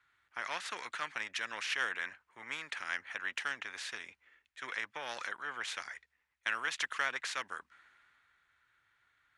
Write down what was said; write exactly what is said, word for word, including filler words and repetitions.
I also accompanied General Sheridan, who meantime had returned to the city, to a ball at Riverside, an aristocratic suburb.